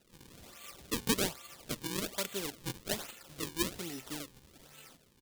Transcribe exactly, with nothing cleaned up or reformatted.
Esta era la primera parte del podcast del viaje en el tiempo.